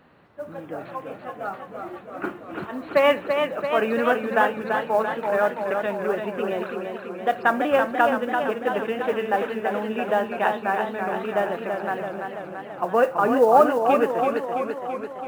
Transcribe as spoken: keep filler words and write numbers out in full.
Unfair for university that you are forced to priority sector and do everything else. That somebody else comes in and gets a differentiated license and only does cash management, only does F X management. Are you all okay with it?